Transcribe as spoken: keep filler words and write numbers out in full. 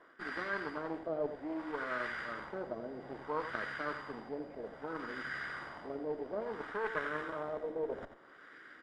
He designed the ninety-five G uh, uh, turbine, which was built by Karsten Ginkel of Germany. When they designed the turbine, uh, they made a